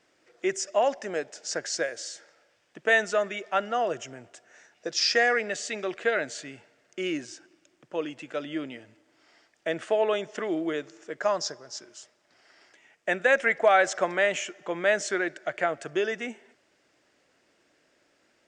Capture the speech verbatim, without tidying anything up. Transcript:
Its ultimate success depends on the acknowledgement that sharing a single currency is a political union and following through with the consequences. And that requires commensurate accountability